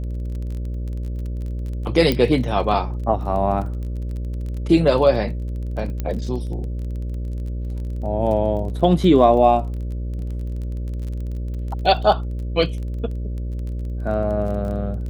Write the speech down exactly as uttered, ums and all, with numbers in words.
我给你一个 hint 好不好？哦，好啊，听了会很很很舒服。哦，充气娃娃。啊啊，我呃，